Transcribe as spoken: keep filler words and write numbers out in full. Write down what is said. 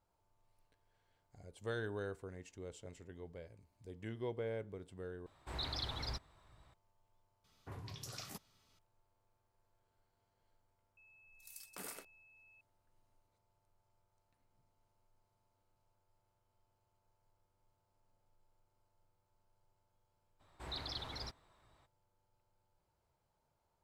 Uh, it's very rare for an H two S sensor to go bad. They do go bad, but it's very rare.